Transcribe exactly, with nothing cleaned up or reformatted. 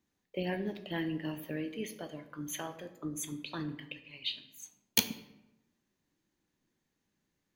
They are not planning authorities but are consulted on some planning applications.